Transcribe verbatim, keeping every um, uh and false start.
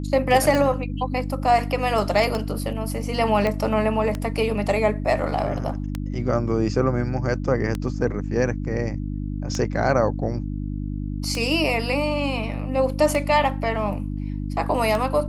Siempre hace los mismos gestos cada vez que me lo traigo, entonces no sé si le molesta o no le molesta que yo me traiga el perro, la verdad. Y cuando dice los mismos gestos, ¿a qué gestos se refiere? ¿Es que hace cara o cómo? Sí, él le, le gusta hacer caras, pero, o sea, como ya me acostumbré